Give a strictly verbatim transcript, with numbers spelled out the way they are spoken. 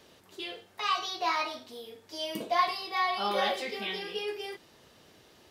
Cute. Daddy, daddy, cute, cute. Daddy, daddy, oh, daddy, that's your cute, candy. Cute, cute, cute.